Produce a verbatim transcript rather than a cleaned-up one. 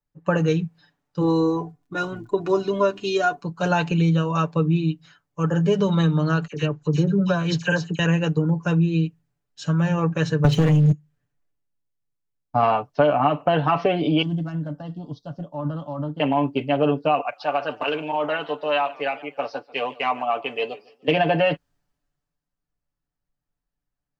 पड़ गई तो मैं उनको बोल दूंगा कि आप कल आके ले जाओ, आप अभी ऑर्डर दे दो, मैं मंगा के आपको दे दूंगा। इस तरह से क्या रहेगा, दोनों का भी समय और पैसे बचे रहेंगे। हाँ फिर, हाँ पर हाँ फिर ये भी डिपेंड करता है कि उसका फिर ऑर्डर ऑर्डर की अमाउंट कितनी है। अगर उसका अच्छा खासा बल्क में ऑर्डर है तो तो आप फिर आप ये कर सकते हो कि आप मंगा के दे दो। लेकिन अगर